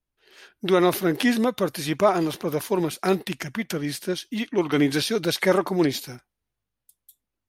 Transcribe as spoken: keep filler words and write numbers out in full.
Durant el franquisme participà en les plataformes anticapitalistes i l'Organització d'Esquerra Comunista.